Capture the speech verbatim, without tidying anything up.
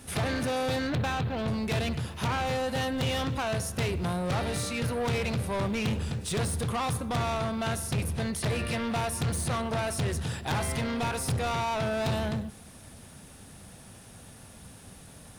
Friends are in the bathroom getting higher than the Empire State. My lover, she's waiting for me just across the bar. My seat's been taken by some sunglasses, asking about a scar. And